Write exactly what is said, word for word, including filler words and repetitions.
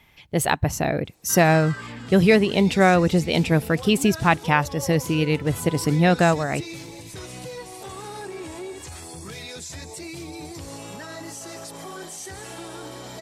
this episode. So you'll hear the intro, which is the intro for Casey's podcast associated with Citizen Yoga, where I